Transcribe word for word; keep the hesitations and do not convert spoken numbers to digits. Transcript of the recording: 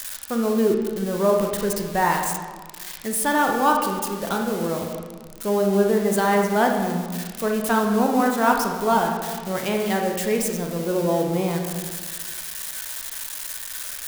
from the loop in the rope of twisted bats, and set out walking through the underworld, going whither his eyes led him, for he found no more drops of blood, nor any other traces of the little old man.